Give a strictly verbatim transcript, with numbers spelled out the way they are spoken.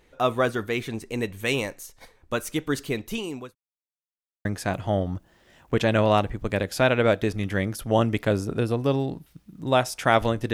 of reservations in advance, but Skipper's Canteen was drinks at home, which I know a lot of people get excited about Disney drinks. One, because there's a little less traveling to